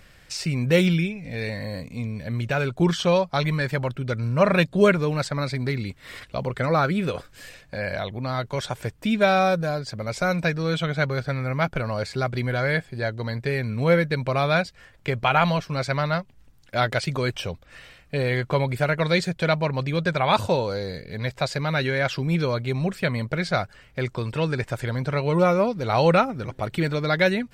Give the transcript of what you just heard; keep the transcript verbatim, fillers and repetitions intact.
sin daily, eh, in, en mitad del curso. Alguien me decía por Twitter, no recuerdo una semana sin daily. Claro, porque no la ha habido. Eh, alguna cosa festiva, de Semana Santa y todo eso que se puede tener más, pero no, es la primera vez, ya comenté, en nueve temporadas que paramos una semana a casi cohecho. Eh, como quizás recordáis, esto era por motivos de trabajo. Eh, en esta semana yo he asumido aquí en Murcia, mi empresa, el control del estacionamiento regulado, de la hora, de los parquímetros de la calle,